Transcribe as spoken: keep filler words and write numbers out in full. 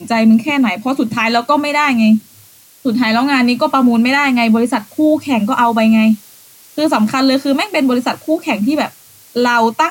ใจมึงแค่ไหนเพราะสุดท้ายแล้วก็ไม่ได้ไงสุดท้ายแล้วงานนี้ก็ประมูลไม่ได้ไงบริษัทคู่แข่งก็เอาไปไงคือสำคัญเลยคือแม่งเป็นบริษัทคู่แข่งที่แบบเราตั้ง